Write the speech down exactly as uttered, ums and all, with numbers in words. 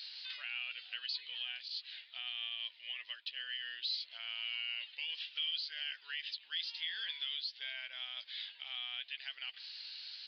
Proud of every single last uh, one of our terriers, uh, both those that raced, raced here and those that uh, uh, didn't have an opportunity.